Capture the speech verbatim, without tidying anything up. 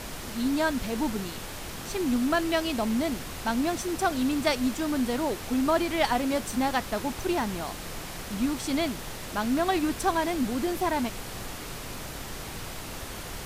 이 년 대부분이 십육만 명이 넘는 망명신청 이민자 이주 문제로 골머리를 앓으며 지나갔다고 풀이하며 뉴욕시는 망명을 요청하는 모든 사람의